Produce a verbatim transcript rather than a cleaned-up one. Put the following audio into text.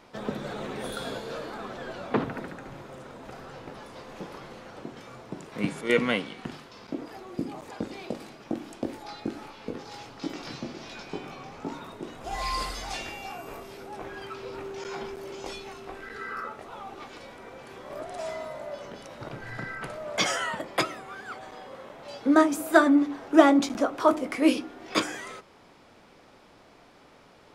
Aí foi a meia. My son ran to the apothecary.